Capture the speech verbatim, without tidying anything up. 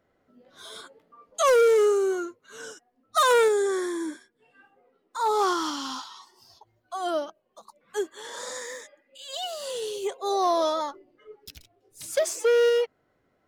Sissy!